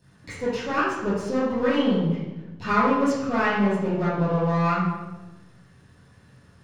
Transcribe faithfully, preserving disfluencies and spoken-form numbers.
The trucks looked so green. Polly was crying as they rumbled along.